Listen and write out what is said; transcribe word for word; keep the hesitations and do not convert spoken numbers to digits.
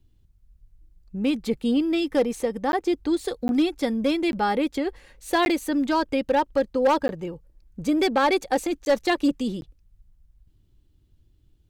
में जकीन नेईं करी सकदा जे तुस उ'नें चंदें दे बारे च साढ़े समझौते परा परतोआ करदे ओ जिं'दे बारे च असें चर्चा कीती ही।